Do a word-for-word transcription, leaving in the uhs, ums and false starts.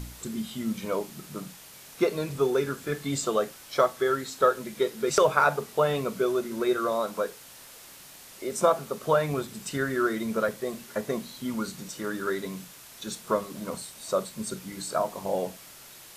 to be huge. You know, the, getting into the later fifties, so like Chuck Berry starting to get, they still had the playing ability later on, but it's not that the playing was deteriorating, but I think I think he was deteriorating just from, you know, substance abuse, alcohol,